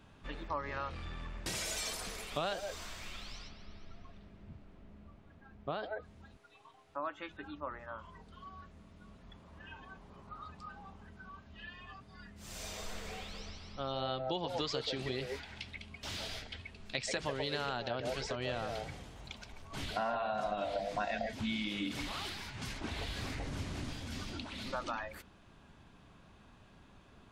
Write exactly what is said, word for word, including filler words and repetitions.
Thank you, Korea. What? What? I want to change to E for Reyna. Uh, both of those are Chinghui. Except for Reyna, that one different story. Uh, uh my M V P. Bye bye.